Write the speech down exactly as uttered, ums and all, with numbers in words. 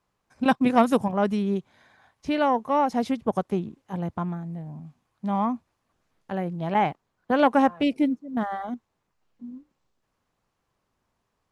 เรามีความสุขของเราดีที่เราก็ใช้ชีวิตปกติอะไรประมาณหนึ่งเนาะอะไรอย่างเงี้ยแหละแล้วเราก็แฮปปี้ใช่ขึ้นใช่ไหมอืม